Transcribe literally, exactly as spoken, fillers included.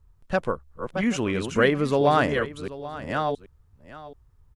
Pepper, usually as brave as a lion.